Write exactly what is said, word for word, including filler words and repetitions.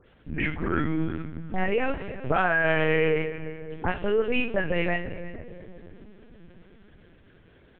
New groove. Adios. Bye. I believe that they